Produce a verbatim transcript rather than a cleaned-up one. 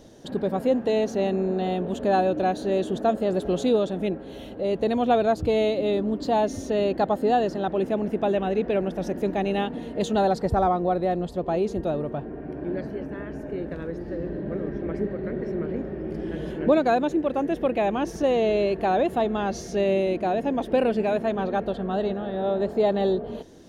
Estupefacientes, en, en búsqueda de otras eh, sustancias, de explosivos, en fin. Eh, tenemos la verdad es que eh, muchas eh, capacidades en la Policía Municipal de Madrid, pero nuestra sección canina es una de las que está a la vanguardia en nuestro país y en toda Europa. Y unas fiestas que cada vez bueno, son más importantes en Madrid. Bueno, cada vez más importantes porque además eh, cada vez hay más, eh, cada vez hay más perros y cada vez hay más gatos en Madrid, ¿no? Yo decía en el